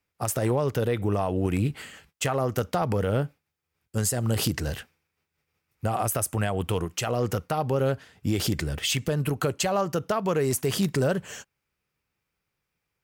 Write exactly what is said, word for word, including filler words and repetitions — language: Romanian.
Asta e o altă regulă a U R I, cealaltă tabără înseamnă Hitler. Da, asta spune autorul. Cealaltă tabără e Hitler. Și pentru că cealaltă tabără este Hitler,